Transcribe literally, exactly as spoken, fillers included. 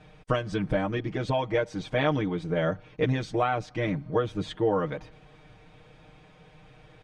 friends and family, because all Getz' family was there in his last game. Where's the score of it?